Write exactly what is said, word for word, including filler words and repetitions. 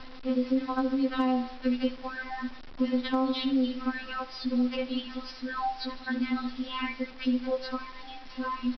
It is incredibly high, thirty-four, with a tall chimney pouring out smoke and evil smells over down the active people torment inside.